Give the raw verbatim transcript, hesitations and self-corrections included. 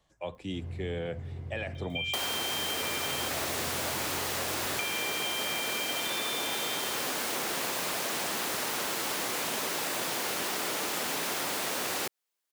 akik elektromos...